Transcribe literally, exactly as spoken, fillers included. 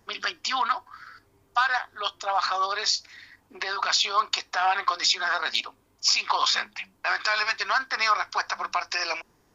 mil veintiuno para los trabajadores de educación que estaban en condiciones de retiro, cinco docentes. Lamentablemente no han tenido respuesta por parte de la